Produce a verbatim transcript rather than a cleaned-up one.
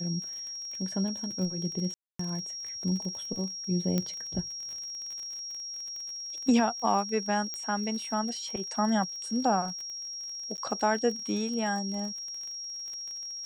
Çünkü sanırım sen öyle birisi artık. Bunun kokusu yüzeye çıktı. Ya abi ben sen beni şu anda şeytan yaptın da o kadar da değil yani.